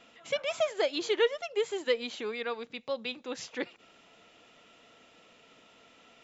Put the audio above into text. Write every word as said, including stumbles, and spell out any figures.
See, this is the issue. Don't you think this is the issue? You know, with people being too strict.